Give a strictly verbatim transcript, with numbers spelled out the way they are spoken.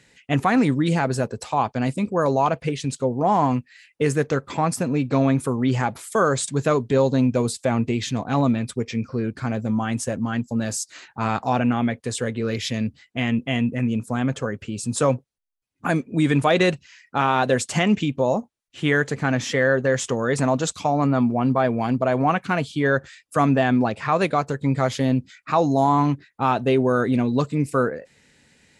And finally, rehab is at the top. And I think where a lot of patients go wrong is that they're constantly going for rehab first without building those foundational elements, which include kind of the mindset, mindfulness, uh, autonomic dysregulation, and, and, and the inflammatory piece. And so I'm, we've invited, uh, there's ten people here to kind of share their stories, and I'll just call on them one by one, but I want to kind of hear from them, like how they got their concussion, how long uh, they were, you know, looking for